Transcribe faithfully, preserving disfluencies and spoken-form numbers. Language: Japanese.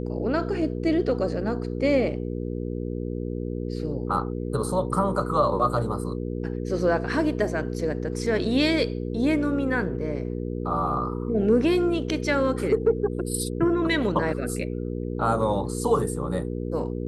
お腹減ってるとかじゃなくて、そう。あ、でもその感覚はわかります。あ、そうそう、だから萩田さんと違って、私は家、家飲みなんで、あもう無限にいけちゃうわけです。人の目もないわけ。あの、そうですよね。そう。